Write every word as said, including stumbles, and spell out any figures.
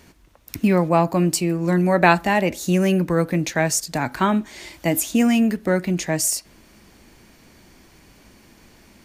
You are welcome to learn more about that at healing broken trust dot com. That's healing broken trust dot com.